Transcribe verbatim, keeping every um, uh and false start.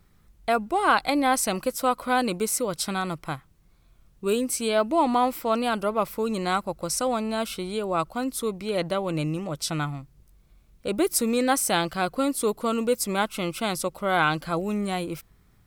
Ɛbɔ a ɛnyɛ asɛm ketewa koraa na ebesi ɔkyena anɔpa. Wei nti ɛbɔ ɔmanfoɔ ne adɔbafoɔ nyinaa kɔkɔ sɛ wɔnyɛ ahwɛyie wɔ akwantuo bi a ɛda wɔ n'anim ɔkyena ho. Ebetumi na sɛ anka akwantuo kora no betumi atwentwɛn so koraa anka wonnyae.